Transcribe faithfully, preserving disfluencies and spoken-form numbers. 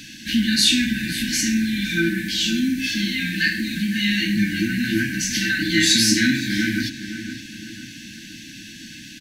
Puis bien sûr, forcément, euh, Pigeon, qui euh, a coordonné avec Colombe, parce qu'il y a le social.